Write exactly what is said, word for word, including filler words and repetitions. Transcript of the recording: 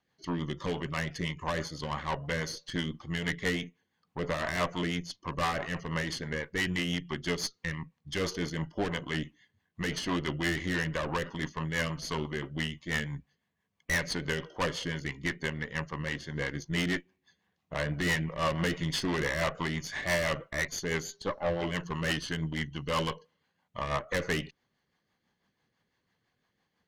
through the COVID nineteen crisis on how best to communicate with our athletes, provide information that they need, but just and just as importantly, make sure that we're hearing directly from them so that we can answer their questions and get them the information that is needed. Uh, and then uh, making sure that athletes have access to all information. We've developed uh, F A Q